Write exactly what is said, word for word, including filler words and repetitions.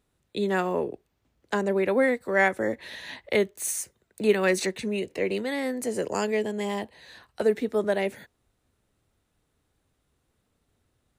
you know, on their way to work, wherever. It's, you know, is your commute thirty minutes? Is it longer than that? Other people that I've